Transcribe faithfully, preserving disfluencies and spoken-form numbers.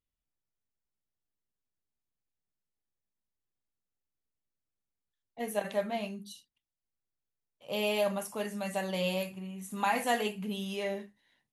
Exatamente. É, umas cores mais alegres, mais alegria.